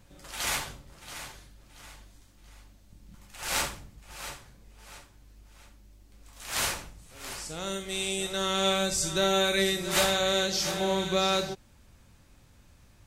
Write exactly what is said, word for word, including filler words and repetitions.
سمین است در این دشت مبد